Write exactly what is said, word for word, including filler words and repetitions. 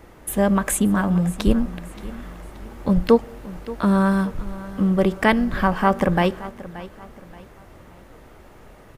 semaksimal mungkin untuk uh, memberikan hal-hal terbaik